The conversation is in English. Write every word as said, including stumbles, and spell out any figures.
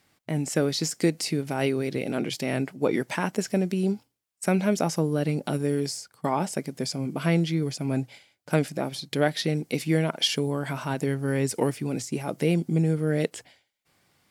And so it's just good to evaluate it and understand what your path is going to be. Sometimes also letting others cross, like if there's someone behind you or someone coming from the opposite direction, if you're not sure how high the river is, or if you want to see how they maneuver it,